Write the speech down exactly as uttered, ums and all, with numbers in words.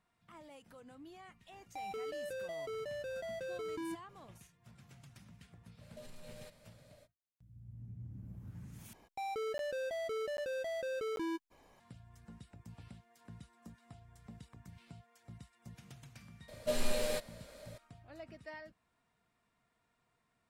a la economía hecha en Jalisco. ¡Comenzamos! Hola, ¿qué tal?